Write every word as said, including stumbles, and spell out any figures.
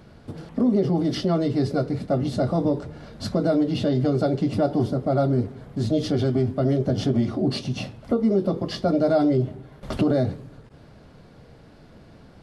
Również uwiecznionych jest na tych tablicach obok. Składamy dzisiaj wiązanki kwiatów, zapalamy znicze, żeby pamiętać, żeby ich uczcić. Robimy to pod sztandarami, które